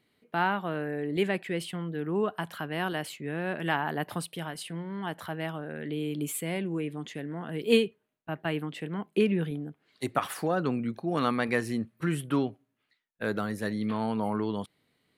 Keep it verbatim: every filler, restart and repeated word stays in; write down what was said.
par euh, l'évacuation de l'eau à travers la sueur, la, la transpiration, à travers euh, les, les selles ou éventuellement, euh, et pas, pas éventuellement, et l'urine. Et parfois, donc du coup, on emmagasine plus d'eau euh, dans les aliments, dans l'eau, dans